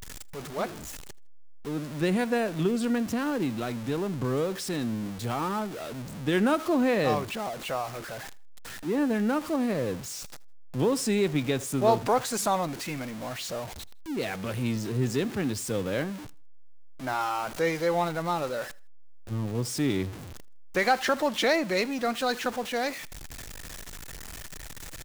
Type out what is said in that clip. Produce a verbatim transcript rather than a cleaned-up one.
With what? They have that loser mentality, like Dylan Brooks and Ja. They're knuckleheads. Oh, Ja, Ja, okay. Yeah, they're knuckleheads. We'll see if he gets to well, the... Well, Brooks is not on the team anymore, so... Yeah, but he's his imprint is still there. Nah, they, they wanted him out of there. Oh, we'll see. They got Triple J, baby. Don't you like Triple J?